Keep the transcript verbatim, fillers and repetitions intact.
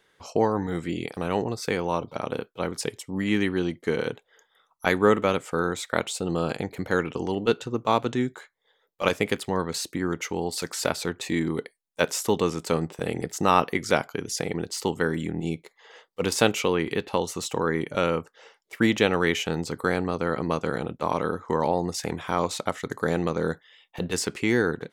horror movie, and I don't want to say a lot about it, but I would say it's really, really good. I wrote about it for Scratch Cinema and compared it a little bit to The Babadook, but I think it's more of a spiritual successor to that still does its own thing. It's not exactly the same, and it's still very unique, but essentially it tells the story of three generations, a grandmother, a mother, and a daughter, who are all in the same house after the grandmother had disappeared